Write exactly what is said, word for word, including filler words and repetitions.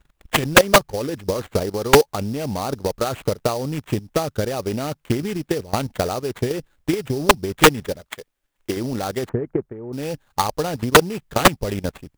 ચેન્નઈમાં કોલેજ બસ ડ્રાઈવરો અન્ય માર્ગ વપરાશકર્તાઓની ચિંતા કર્યા વિના કેવી રીતે વાહન ચલાવે છે તે જોવું બેચેનીજનક છે. એવું લાગે છે કે તેઓને આપણા જીવનની કાંઈ પડી નથી.